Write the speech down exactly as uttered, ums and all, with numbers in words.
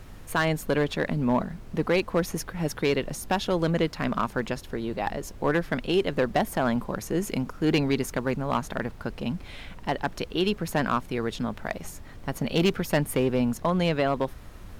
science, literature, and more. The Great Courses has created a special limited-time offer just for you guys. Order from eight of their best-selling courses, including Rediscovering the Lost Art of Cooking, at up to eighty percent off the original price. That's an eighty percent savings, only available